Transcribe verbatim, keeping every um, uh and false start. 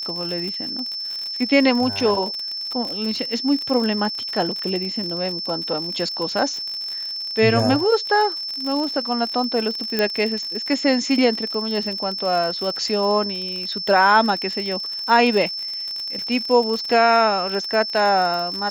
como le dicen, ¿no? Es que tiene Ah, mucho, como le dice, es muy problemática lo que le dicen, ¿no? En cuanto a muchas cosas. Pero me ya, gusta, me gusta con la tonta y lo estúpida que es. Es, es que es sencilla, entre comillas, en cuanto a su acción y su trama, qué sé yo. A y B. El tipo busca, rescata,